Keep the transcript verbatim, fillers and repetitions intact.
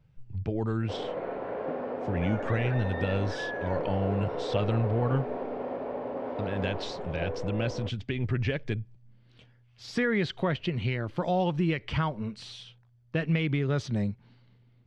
borders for Ukraine than it does our own southern border. I mean, that's that's the message that's being projected. Serious question here for all of the accountants that may be listening.